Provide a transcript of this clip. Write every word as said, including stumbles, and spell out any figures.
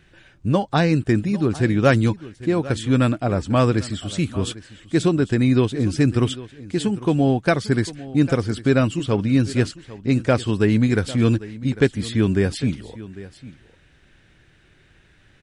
no ha entendido el serio daño que ocasionan a las madres y sus hijos, que son detenidos en centros que son como cárceles mientras esperan sus audiencias en casos de inmigración y petición de asilo.